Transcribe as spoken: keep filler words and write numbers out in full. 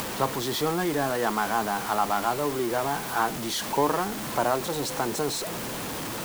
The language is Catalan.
La posició enlairada i amagada a la vegada obligava a discórrer per altres estances